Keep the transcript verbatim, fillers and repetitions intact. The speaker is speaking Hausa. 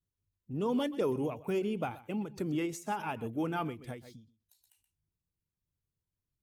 Noman dauro akwai riba in mutum ya yi sa'a da gona mai taki.